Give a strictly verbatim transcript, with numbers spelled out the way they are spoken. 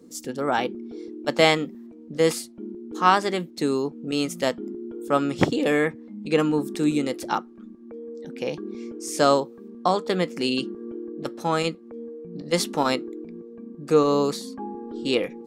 it's to the right. But then this positive two means that from here you're gonna move two units up. Okay, so ultimately the point, this point goes here.